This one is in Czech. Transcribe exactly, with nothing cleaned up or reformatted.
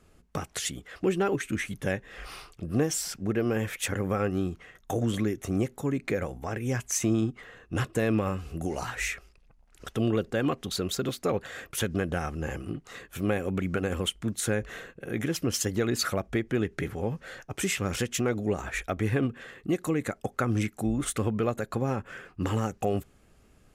patří. Možná už tušíte, dnes budeme v čarování kouzlit několikero variací na téma guláš. K tomuhle tématu jsem se dostal přednedávnem v mé oblíbené hospůdce, kde jsme seděli s chlapy, pili pivo a přišla řeč na guláš a během několika okamžiků z toho byla taková malá konf